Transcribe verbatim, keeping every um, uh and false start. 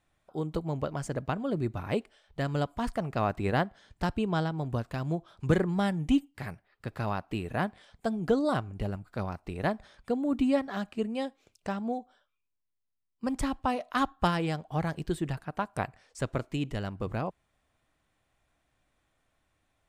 untuk membuat masa depanmu lebih baik dan melepaskan kekhawatiran, tapi malah membuat kamu bermandikan kekhawatiran, tenggelam dalam kekhawatiran, kemudian akhirnya kamu mencapai apa yang orang itu sudah katakan. Seperti dalam beberapa